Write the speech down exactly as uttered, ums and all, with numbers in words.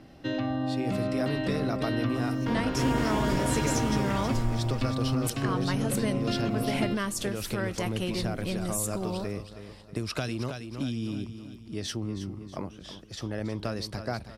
Sí, efectivamente, la pandemia. nineteen-year-old and a sixteen-year-old. Estos datos son los peores. My husband was the headmaster for a decade in, in the school. De, de Euskadi, ¿no? Y, y es un, vamos, es, es un elemento a destacar.